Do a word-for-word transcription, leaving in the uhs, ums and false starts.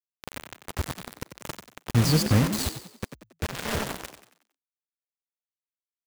Is this nice?